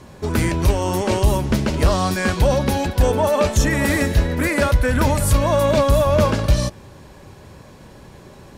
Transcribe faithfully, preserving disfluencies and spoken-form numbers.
Ja ne mogu pomoći prijatelju svom.